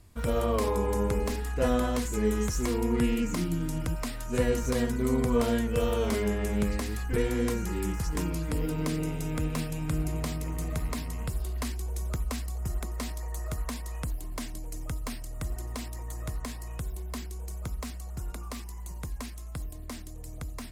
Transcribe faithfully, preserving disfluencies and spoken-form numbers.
Oh, das ist so easy, selbst wenn du ein Reich besiegst dich nicht.